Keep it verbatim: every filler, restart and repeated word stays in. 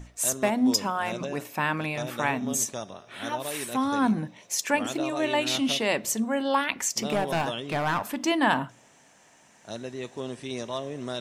Spend time with family and friends. Have fun. Strengthen your relationships and relax together. Go out for dinner.